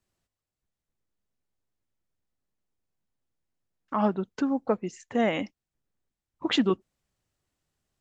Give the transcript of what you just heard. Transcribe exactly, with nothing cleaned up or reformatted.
아, 노트북과 비슷해. 혹시 노,